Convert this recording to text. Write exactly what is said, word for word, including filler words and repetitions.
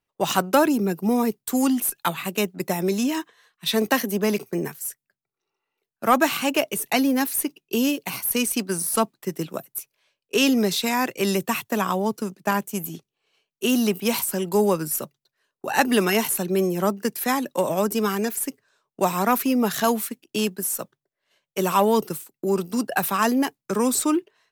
وحضّري مجموعة tools أو حاجات بتعمليها عشان تاخدي بالِك من نَفْسِك. رابع حاجة، اسألي نَفْسِك إيه إحساسي بالضبط دلوقتي؟ إيه المشاعر اللي تحت العواطف بتاعتي دي؟ إيه اللي بيحصل جوّه بالضبط؟ وقبل ما يحصل منّي ردة فعل اقعدي مع نَفْسِك واعرفي مخاوفِك إيه بالضبط. العواطف وردود أفعالنا رُسُل